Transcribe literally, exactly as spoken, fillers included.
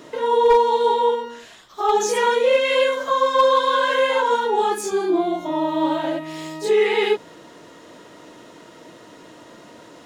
好像婴孩啊，我慈母怀。